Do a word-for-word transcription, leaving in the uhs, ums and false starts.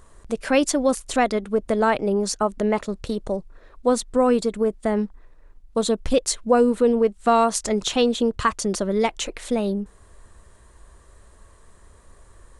The crater was threaded with the lightnings of the Metal People, was broidered with them, was a pit woven with vast and changing patterns of electric flame.